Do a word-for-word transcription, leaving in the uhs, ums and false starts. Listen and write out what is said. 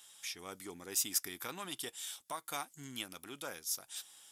Общего объема российской экономики пока не наблюдается.